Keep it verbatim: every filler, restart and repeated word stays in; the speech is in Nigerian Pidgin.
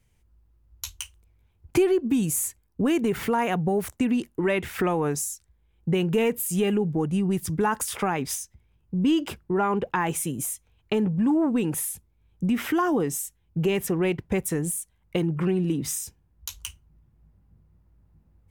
Three bees wey dey fly above three red flowers. Dem get yellow body with black stripes, big round eyes and blue wings. The flowers get red petals and green leaves.